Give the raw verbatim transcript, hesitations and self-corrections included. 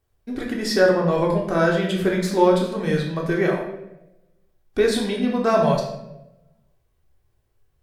sempre que iniciar uma nova contagem em diferentes lotes do mesmo material. Peso mínimo da amostra.